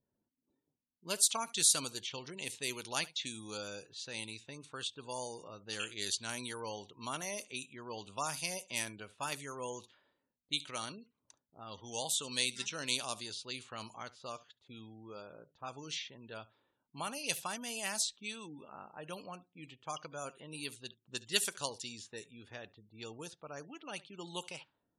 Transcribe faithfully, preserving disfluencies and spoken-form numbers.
Let's talk to some of the children if they would like to uh, say anything. First of all, uh, there is nine-year-old Mane, eight-year-old Vahe, and five-year-old Dikran, uh, who also made the journey, obviously, from Artsakh to uh, Tavush. And uh, Mane, if I may ask you, uh, I don't want you to talk about any of the, the difficulties that you've had to deal with, but I would like you to look ahead.